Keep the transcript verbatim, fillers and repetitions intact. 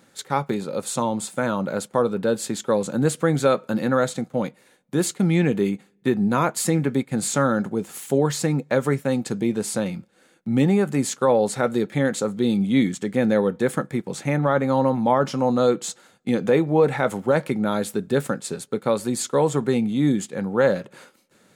copies of Psalms found as part of the Dead Sea Scrolls. And this brings up an interesting point. This community did not seem to be concerned with forcing everything to be the same. Many of these scrolls have the appearance of being used. Again, there were different people's handwriting on them, marginal notes. You know, they would have recognized the differences because these scrolls are being used and read.